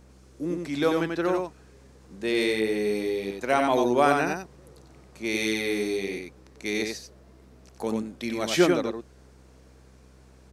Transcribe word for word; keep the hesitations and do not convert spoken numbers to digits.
un kilómetro de trama urbana que, que es continuación de la ruta.